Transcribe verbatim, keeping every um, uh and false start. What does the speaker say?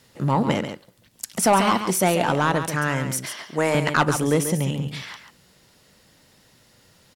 moment. So I have to say, a lot of times when I was listening,